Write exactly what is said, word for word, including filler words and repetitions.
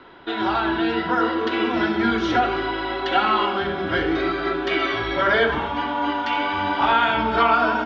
Thy neighbor when you shut down in pain. But if I'm gonna